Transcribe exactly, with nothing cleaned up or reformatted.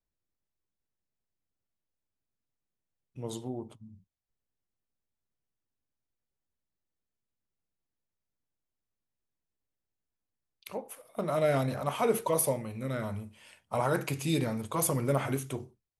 مظبوط. هو فعلا انا يعني انا حالف قسم ان انا يعني على حاجات كتير، يعني القسم اللي انا حلفته